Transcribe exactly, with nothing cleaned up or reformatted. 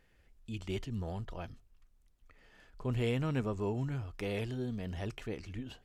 i lette morgendrøm. Kun hanerne var vågne og galede med en halvkvalt lyd.